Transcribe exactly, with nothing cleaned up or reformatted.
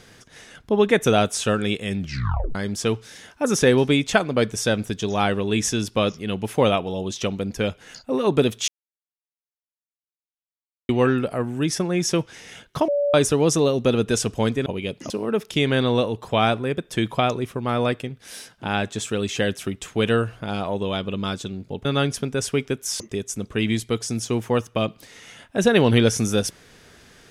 But we'll get to that certainly in time. So, as I say, we'll be chatting about the seventh of July releases, but, you know, before that, we'll always jump into a little bit of world recently. So, combat-wise, there was a little bit of a disappointing. We get sort of came in a little quietly, a bit too quietly for my liking. Uh, just really shared through Twitter, uh, although I would imagine we'll be an announcement this week that's dates in the previews books and so forth. But as anyone who listens to this